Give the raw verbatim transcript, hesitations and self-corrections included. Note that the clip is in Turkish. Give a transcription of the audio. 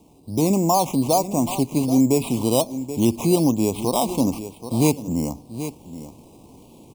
Benim maaşım zaten sekiz bin beş yüz lira, yetiyor mu diye sorarsanız yetmiyor.